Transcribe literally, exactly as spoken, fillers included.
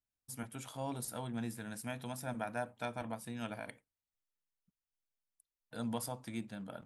ما سمعتوش خالص اول ما نزل، انا سمعته مثلا بعدها بتلات اربع سنين ولا حاجه. انبسطت جدا بقى.